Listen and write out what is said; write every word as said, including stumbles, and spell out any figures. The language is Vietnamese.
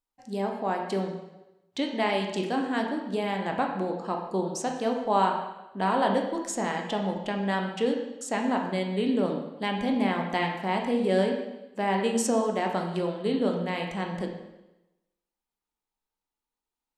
giáo khoa chung. Trước đây chỉ có hai quốc gia là bắt buộc học cùng sách giáo khoa, đó là Đức Quốc xã trong một trăm năm trước sáng lập nên lý luận làm thế nào tàn phá thế giới, và Liên Xô đã vận dụng lý luận này thành thực